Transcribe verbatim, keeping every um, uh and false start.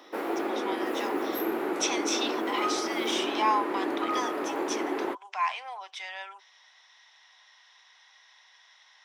怎么说呢？就前期可能还是需要蛮多的金钱的投入吧，因为我觉得如